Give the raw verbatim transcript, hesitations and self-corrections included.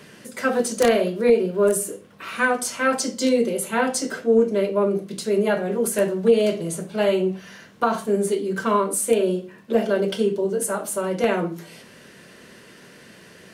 The cover today really was how to, how to do this, how to coordinate one between the other, and also the weirdness of playing buttons that you can't see, let alone a keyboard that's upside down.